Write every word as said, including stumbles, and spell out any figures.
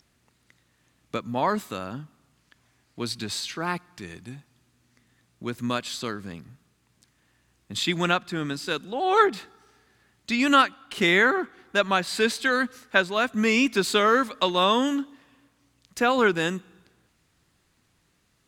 But Martha was distracted with much serving. And she went up to him and said, Lord, do you not care that my sister has left me to serve alone? Tell her then